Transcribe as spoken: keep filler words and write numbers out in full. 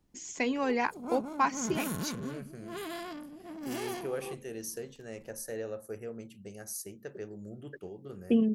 sem olhar o paciente. Uhum. E o que eu acho interessante, né, é que a série ela foi realmente bem aceita pelo mundo todo, né? Sim.